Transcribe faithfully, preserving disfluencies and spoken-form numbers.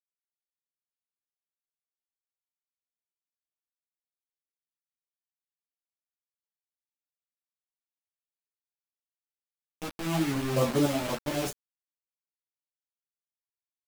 ربنا ربنا